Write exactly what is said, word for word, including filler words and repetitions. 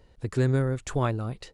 the glimmer of twilight,